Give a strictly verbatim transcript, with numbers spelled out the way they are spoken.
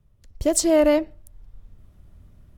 Piacere.